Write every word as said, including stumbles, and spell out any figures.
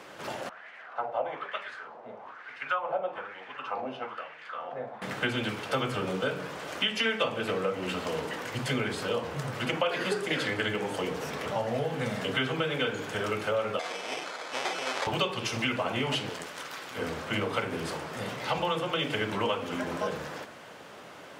다 반응이 똑같았어요. 네. 긴장을 하면 되는 거고 또 전문 시험이 나오니까. 네. 그래서 이제 부탁을 드렸는데 일주일도 안 돼서 연락이 오셔서 미팅을 했어요. 이렇게 빨리 캐스팅이 진행되는 경우는 거의 없거든요. 오, 네. 네, 그래서 선배님과 대화를, 대화를 나누고 저보다 더 준비를 많이 해오신 거예요. 네, 그 역할에 대해서. 네. 한 번은 선배님 되게 놀러 간 적이 있는데